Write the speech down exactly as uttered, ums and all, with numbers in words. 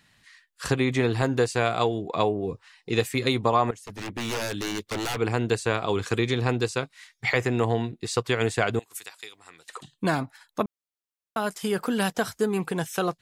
خريجين الهندسة أو أو إذا في أي برامج تدريبية لطلاب الهندسة أو لخريجين الهندسة بحيث أنهم يستطيعون يساعدونكم في تحقيق مهمتكم. نعم، طبعا هي كلها تخدم يمكن الثلاث